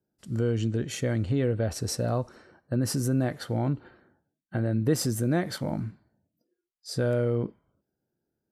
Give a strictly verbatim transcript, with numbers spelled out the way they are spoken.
version that it's showing here of S S L. Then this is the next one, and then this is the next one. So